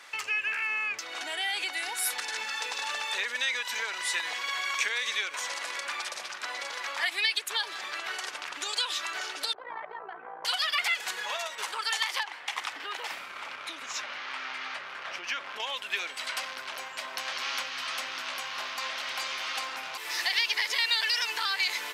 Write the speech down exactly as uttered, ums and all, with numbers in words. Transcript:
Nereye gidiyoruz? Evine götürüyorum seni. Köye gidiyoruz. Evime gitmem. Dur dur. Dur dur ineceğim ben. Dur dur dedim. Ne oldu? Dur dur ineceğim. Dur dur. Dur dur. Çocuk ne oldu diyorum. Eve gideceğim.